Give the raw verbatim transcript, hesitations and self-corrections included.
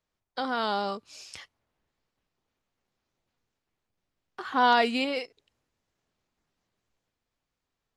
हाँ। हाँ ये